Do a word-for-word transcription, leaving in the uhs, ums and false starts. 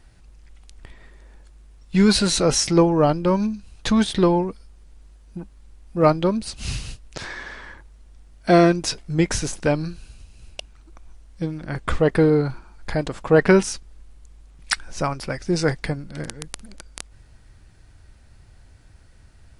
uses a slow random, two slow randoms, and mixes them in a crackle, kind of crackles. Sounds like this. I can uh,